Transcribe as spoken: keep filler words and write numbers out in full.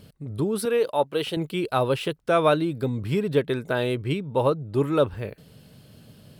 दूसरे ऑपरेशन की आवश्यकता वाली गंभीर जटिलताएँ भी बहुत दुर्लभ हैं।